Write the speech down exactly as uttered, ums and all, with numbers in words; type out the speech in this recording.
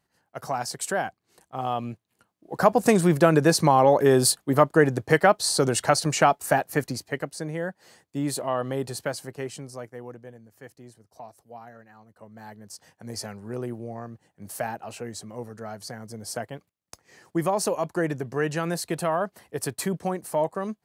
a classic Strat. Um, a couple things we've done to this model is we've upgraded the pickups, so there's custom shop Fat fifties pickups in here. These are made to specifications like they would have been in the fifties with cloth wire and Alnico magnets, and they sound really warm and fat. I'll show you some overdrive sounds in a second. We've also upgraded the bridge on this guitar. It's a two-point fulcrum,